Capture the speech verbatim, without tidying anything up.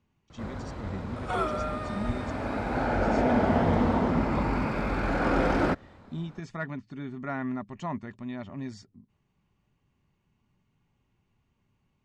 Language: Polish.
Właściwie sprawiedliwie uczestnicy. I to jest fragment, który wybrałem na początek, ponieważ on jest